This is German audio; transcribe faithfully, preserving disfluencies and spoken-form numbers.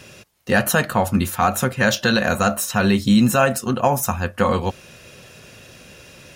Derzeit kaufen die Fahrzeughersteller Ersatzteile jenseits und außerhalb der Euro.